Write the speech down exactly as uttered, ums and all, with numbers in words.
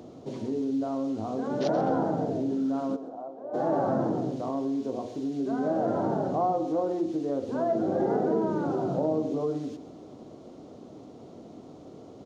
वृंदावन धाम वृंदावन स्वामी तो भक्तवृंद की है। All glory to their Swami, all glory